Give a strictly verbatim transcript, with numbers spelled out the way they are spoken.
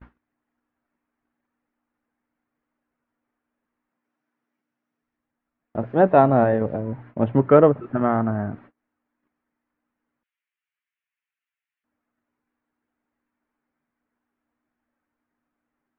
أنا سمعت عنها، أيوة أيوة، مش من القاهرة بس سمعت عنها يعني.